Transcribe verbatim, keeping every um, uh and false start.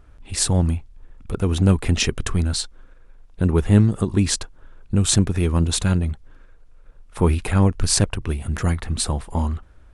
He saw me, but there was no kinship between us, and with him, at least, no sympathy of understanding, for he cowered perceptibly and dragged himself on.